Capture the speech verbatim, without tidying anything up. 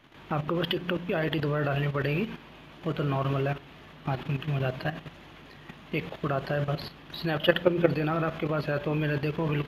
आपको बस टिकटॉक की आईडी दोबारा डालनी पड़ेगी, वो तो नॉर्मल है, पाँच मिनट में हो जाता है। एक कोड आता है बस। स्नैपचैट का भी कर देना अगर आपके पास है तो। मेरा देखो बिल्कुल